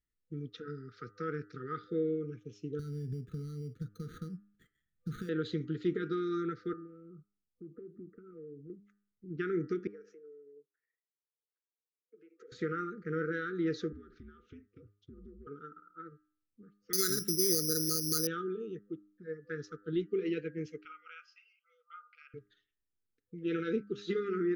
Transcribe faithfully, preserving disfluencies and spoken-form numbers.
muchos factores, trabajo, necesidades de probar otras cosas. Entonces lo simplifica todo de una forma utópica, o ya no utópica, sino distorsionada, que no es real, y eso pues, al final afecta. Sobre todo a, a, a jóvenes, supongo, cuando eres más maleable y escuchas esas películas y ya te piensas que la moral así, viene una discusión o viene